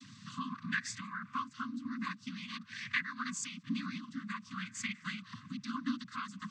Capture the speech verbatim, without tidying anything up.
home next door. Both homes were evacuated and are safe and they were able to evacuate safely. We don't know the cause of the